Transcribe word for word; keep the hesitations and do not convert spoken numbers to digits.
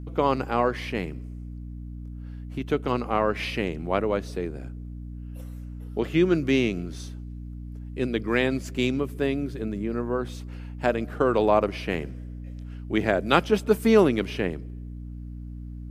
took on our shame. He took on our shame. Why do I say that? Well, human beings, in the grand scheme of things in the universe, had incurred a lot of shame. We had not just the feeling of shame,